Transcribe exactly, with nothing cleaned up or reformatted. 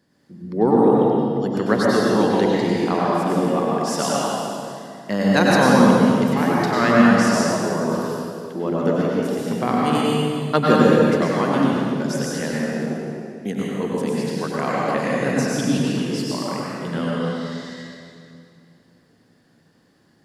world, like the rest of the world, dictate how I feel about myself. And that's on me. If I tie myself to what other people think about me, I'm going to get in trouble. I need to do the best I can, you know, hope things to work out okay. That's usually fine, you know.